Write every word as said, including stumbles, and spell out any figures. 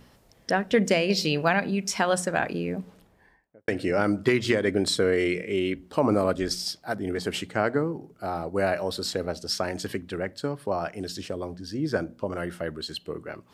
Doctor Deji, why don't you tell us about you? Thank you. I'm Deji Adegunsoye, a pulmonologist at the University of Chicago, uh, where I also serve as the scientific director for our interstitial lung disease and pulmonary fibrosis program.